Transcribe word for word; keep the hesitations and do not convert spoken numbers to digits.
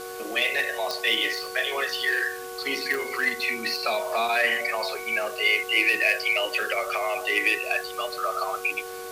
the Wynn in Las Vegas. So if anyone is here, please feel free to stop by. You can also email Dave, David at d meltzer dot com, David at d meltzer dot com if you need